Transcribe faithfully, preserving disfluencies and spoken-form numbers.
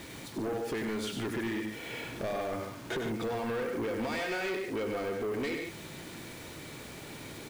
world-famous graffiti uh, conglomerate. We have Maya Knight, we have my boy Nate.